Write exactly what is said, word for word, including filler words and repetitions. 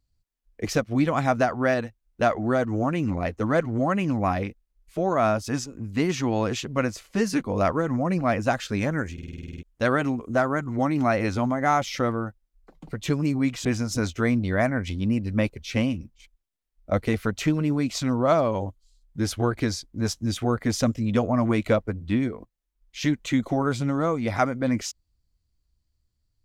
Except we don't have that red, that red warning light. The red warning light for us isn't visual, it should, but it's physical. That red warning light is actually energy. That red, that red warning light is, oh my gosh, Trevor, for too many weeks, business has drained your energy. You need to make a change. Okay, for too many weeks in a row, this work is this this work is something you don't want to wake up and do. Shoot, two quarters in a row, you haven't been. Ex-